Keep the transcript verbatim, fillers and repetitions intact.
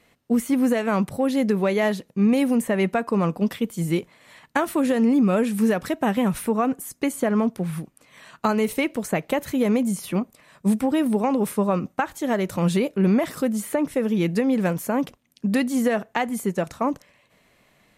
Ou si vous avez un projet de voyage mais vous ne savez pas comment le concrétiser, InfoJeunes Limoges vous a préparé un forum spécialement pour vous. En effet, pour sa quatrième édition, vous pourrez vous rendre au forum Partir à l'étranger le mercredi cinq février deux mille vingt-cinq de dix heures à dix-sept heures trente